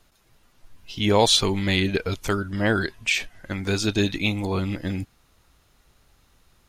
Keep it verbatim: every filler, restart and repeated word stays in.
He also made a third marriage, and visited England in